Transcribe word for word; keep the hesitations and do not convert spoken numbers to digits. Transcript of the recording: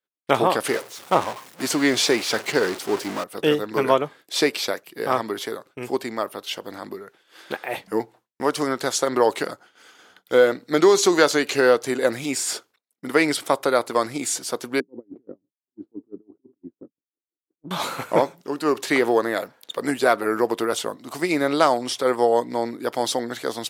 Jaha. På kaféet. Jaha. Vi stod i en Shake Shack-kö i två timmar för att äta en burgare. Shake Shack, eh, hamburgerkedjan. Mm. Två timmar för att köpa en hamburgare. Nej. Jo, vi var tvungna att testa en bra kö. Eh, men då stod vi alltså i kö till en hiss. Men det var ingen som fattade att det var en hiss. Så att det blev... Ja, då åkte vi upp tre våningar. Så bara, nu jävlar är det robot och restaurang. Då kom vi in i en lounge där det var någon japansk sångerska som